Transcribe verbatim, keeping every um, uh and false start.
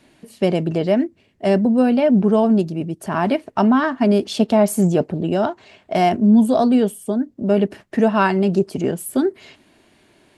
verebilirim. E, bu böyle brownie gibi bir tarif ama hani şekersiz yapılıyor. E, muzu alıyorsun, böyle pü- püre haline getiriyorsun.